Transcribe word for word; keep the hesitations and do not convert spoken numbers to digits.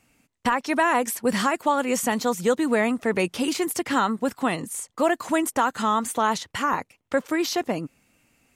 Pack your bags with high-quality essentials you'll be wearing for vacations to come with Quince. Go to quince dot com slash pack for free shipping.